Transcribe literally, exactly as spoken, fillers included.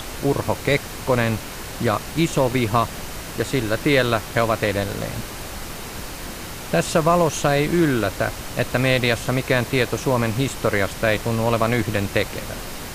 Urho Kekkonen ja Iso Viha, ja sillä tiellä he ovat edelleen. Tässä valossa ei yllätä, että mediassa mikään tieto Suomen historiasta ei tunnu olevan yhdentekevä.